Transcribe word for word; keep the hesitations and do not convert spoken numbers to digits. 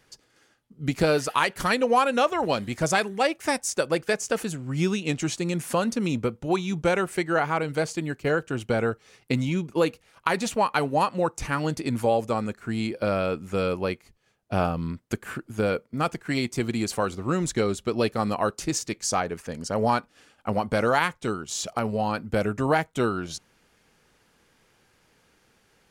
because I kind of want another one because I like that stuff. Like that stuff is really interesting and fun to me, but boy, you better figure out how to invest in your characters better. And you like, I just want, I want more talent involved on the cre, uh, the like, um, the, the, not the creativity as far as the rooms goes, but like on the artistic side of things. I want, I want better actors. I want better directors.